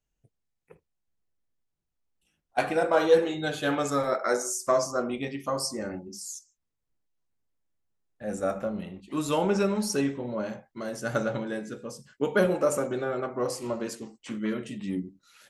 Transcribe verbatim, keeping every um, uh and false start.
Aqui na Bahia as meninas chamam as, as falsas amigas de falciandes. Exatamente. Os homens eu não sei como é, mas as mulheres eu posso. Vou perguntar, Sabrina, na próxima vez que eu te ver, eu te digo.